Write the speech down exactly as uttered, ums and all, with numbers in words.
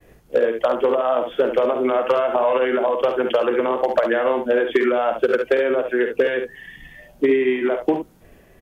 Eh, tanto la Central Nacional Trabajadora y las otras centrales que nos acompañaron, es decir, la C P T, la C G T y la C U T,